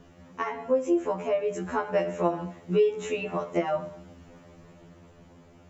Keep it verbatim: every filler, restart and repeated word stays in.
I'm waiting for Carrie to come back from Rain three Hotel.